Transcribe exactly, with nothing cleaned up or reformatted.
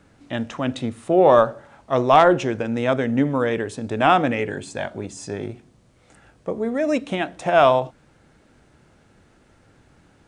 and twenty-four are larger than the other numerators and denominators that we see. But we really can't tell